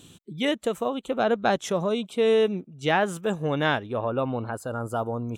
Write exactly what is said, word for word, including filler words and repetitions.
یه اتفاقی که برای بچه‌هایی که جذب هنر یا حالا منحصرا زبان